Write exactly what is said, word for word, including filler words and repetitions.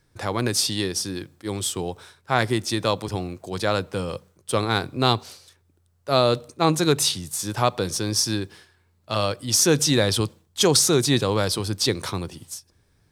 台湾的企业是不用说，它还可以接到不同国家的的专案，那呃让这个体质它本身是呃以设计来说，就设计的角度来说是健康的体质。